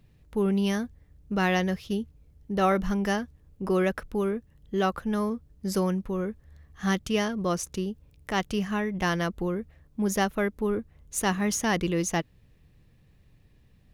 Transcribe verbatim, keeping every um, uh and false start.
পূৰ্ণিয়া, বাৰাণসী, দৰভাংগা, গোৰখপুৰ, লক্ষ্ণৌ, জৌনপুৰ, হাটীয়া, বস্তি, কাটিহাৰ, দানাপুৰ, মুজাফৰপুৰ, সাহাৰ্চা আদিলৈ যাত্ৰা